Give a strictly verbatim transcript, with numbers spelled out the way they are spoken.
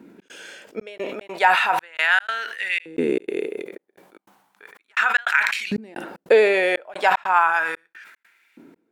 Men, men jeg har været øh, jeg har været ret kildenær, øh, og jeg har øh,